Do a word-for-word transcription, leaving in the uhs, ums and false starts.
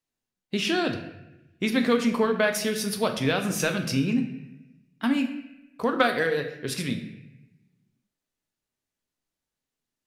He should. He's been coaching quarterbacks here since what, two thousand seventeen? I mean, quarterback, or, or excuse me,